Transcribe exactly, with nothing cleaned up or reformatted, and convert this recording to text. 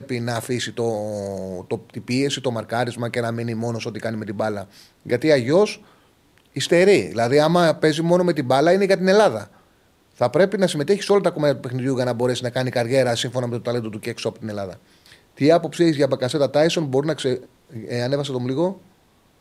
πρέπει να αφήσει το, το, την πίεση, το μαρκάρισμα και να μείνει μόνος ό,τι κάνει με την μπάλα. Γιατί αλλιώς υστερεί. Δηλαδή, άμα παίζει μόνο με την μπάλα, είναι για την Ελλάδα. Θα πρέπει να συμμετέχει σε όλα τα κομμάτια του παιχνιδιού για να μπορέσει να κάνει καριέρα σύμφωνα με το ταλέντο του και έξω από την Ελλάδα. Τι άποψη έχεις για Μπακασέτα Τάισον, μπορεί να ξε... Ε, ανέβασα το μου λίγο.